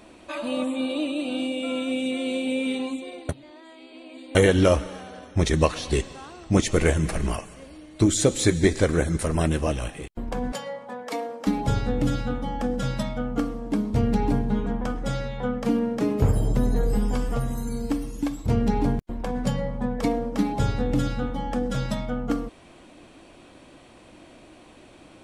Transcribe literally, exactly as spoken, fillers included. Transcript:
ऐ अल्लाह मुझे बख्श दे, मुझ पर रहम फरमा, तू सबसे बेहतर रहम फरमाने वाला है।